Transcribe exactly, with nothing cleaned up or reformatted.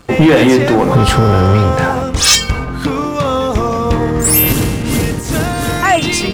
越来越多了，会出人命的。爱情